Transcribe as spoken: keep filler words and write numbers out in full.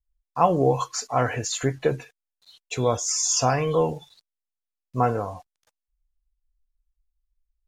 All works are restricted to a single manual.